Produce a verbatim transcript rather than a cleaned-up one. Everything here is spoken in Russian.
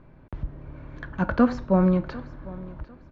а кто вспомнит